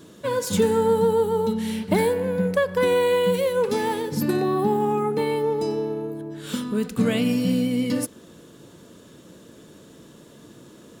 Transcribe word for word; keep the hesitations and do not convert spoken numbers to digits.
As you in the clearest morning with grace.